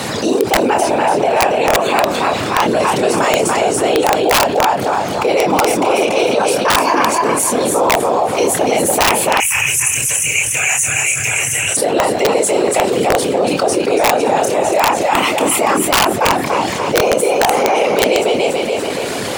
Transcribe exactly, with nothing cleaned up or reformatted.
Internacional de La Rioja, a nuestros maestros de Irapuato. Queremos que ellos hagan extensivo este mensaje. De las teleservicios públicos y privados para que sean parte de este